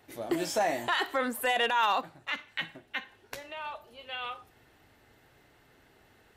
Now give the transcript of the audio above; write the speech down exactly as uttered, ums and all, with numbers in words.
I'm just saying. From Set It Off. you know, you know.